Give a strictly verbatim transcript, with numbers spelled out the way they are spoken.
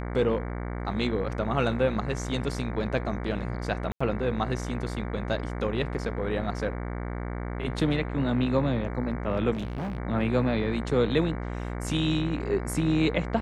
Pero, amigo, estamos hablando de más de ciento cincuenta campeones. O sea, estamos hablando de más de ciento cincuenta historias que se podrían hacer. De hecho, mira que un amigo me había comentado lo mismo. Un amigo me había dicho, Lewin, si, si estas